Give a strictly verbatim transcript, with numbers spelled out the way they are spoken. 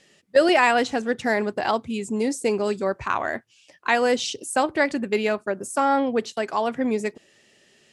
Billie Eilish has returned with the L P's new single, Your Power. Eilish self-directed the video for the song, which, like all of her music,